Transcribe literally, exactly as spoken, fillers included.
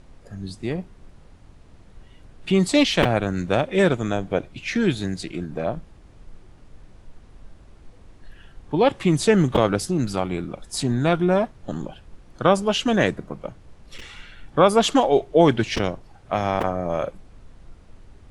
Təmizləyək. Pinçen şəhərində eradan əvvəl iki yüzüncü ildə bunlar Pinçen müqaviləsini imzalayırlar. Çinlərlə onlar. Razılaşma nə idi burada? Razılaşma o oydu ki, ə,